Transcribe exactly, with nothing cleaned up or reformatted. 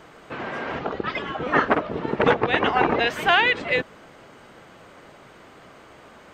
The wind on this side is